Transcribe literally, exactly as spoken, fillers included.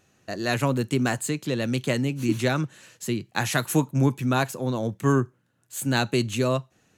la, la genre de thématique, là, la mécanique des jams, c'est à chaque fois que moi puis Max, on, on peut snapper Ja,